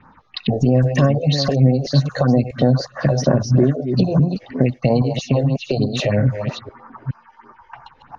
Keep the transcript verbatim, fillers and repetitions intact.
The entire series of connectors has a built-in retention feature.